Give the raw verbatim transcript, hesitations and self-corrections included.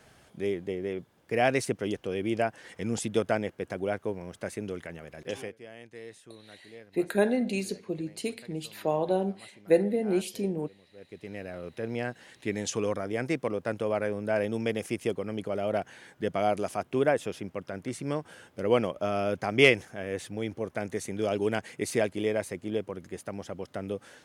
de, de, de crear ese proyecto de vida en un sitio tan espectacular como está siendo el Cañaveral. Wir können diese Politik nicht fordern, wenn wir nicht die Not que tiene aerotermia, tienen suelo radiante y por lo tanto va a redundar en un beneficio económico a la hora de pagar la factura, eso es importantísimo, pero bueno, uh, también es muy importante sin duda alguna ese alquiler asequible por el que estamos apostando